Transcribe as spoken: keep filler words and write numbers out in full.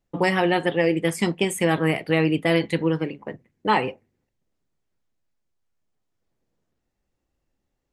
No puedes hablar de rehabilitación. ¿Quién se va a re- rehabilitar entre puros delincuentes? Nadie.